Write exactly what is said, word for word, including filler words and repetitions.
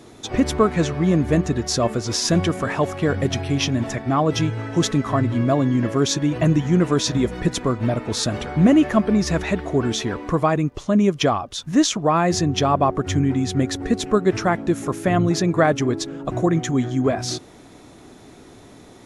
Pittsburgh has reinvented itself as a center for healthcare, education, and technology, hosting Carnegie Mellon University and the University of Pittsburgh Medical Center. Many companies have headquarters here, providing plenty of jobs. This rise in job opportunities makes Pittsburgh attractive for families and graduates, according to a U S